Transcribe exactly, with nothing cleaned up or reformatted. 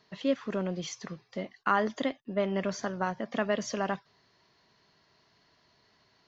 fotografie furono distrutte, altre vennero salvate attraverso la raccolta.